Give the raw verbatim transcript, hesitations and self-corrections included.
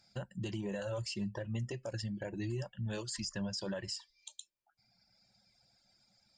deliberada o accidentalmente para sembrar de vida nuevos sistemas solares.